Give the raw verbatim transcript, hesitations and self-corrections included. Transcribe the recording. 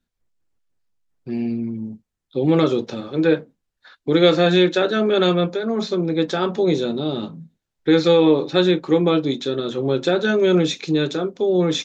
음, 너무나 좋다. 근데 우리가 사실 짜장면 하면 빼놓을 수 없는 게 짬뽕이잖아. 그래서 사실 그런 말도 있잖아. 정말 짜장면을 시키냐, 짬뽕을